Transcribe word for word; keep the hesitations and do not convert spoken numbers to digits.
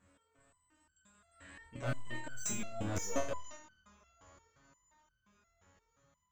Да, приказ ему назад.